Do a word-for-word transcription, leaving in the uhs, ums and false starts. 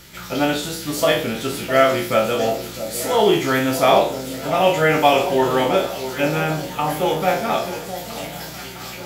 And then it's just the siphon, it's just a gravity fed that will slowly drain this out. And I'll drain about a quarter of it, and then I'll fill it back up.